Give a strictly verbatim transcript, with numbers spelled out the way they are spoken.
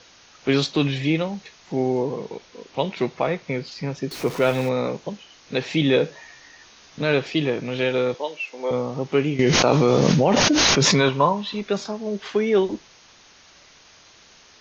Depois eles todos viram, tipo, pronto, o pai, que tinha sido para pegar numa, pronto, na filha, não era filha, mas era, pronto, uma rapariga que estava morta, assim nas mãos, e pensavam que foi ele.